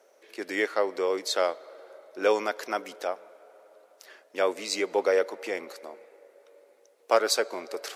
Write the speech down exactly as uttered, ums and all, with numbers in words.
Kiedy jechał do ojca Leona Knabita, miał wizję Boga jako piękno. Parę sekund to trwało.